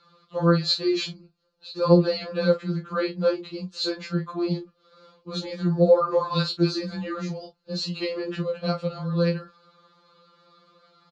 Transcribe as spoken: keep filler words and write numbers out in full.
Moray Station, still named after the great nineteenth century Queen, was neither more nor less busy than usual as he came into it half an hour later.